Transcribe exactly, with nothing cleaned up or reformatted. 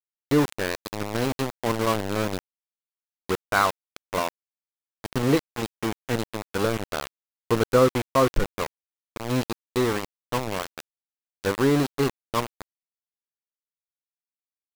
Skillshare is an amazing online learning with thousands of classes. You can literally choose anything to learn about, from Adobe Photoshop to music theory and songwriting. There really is something.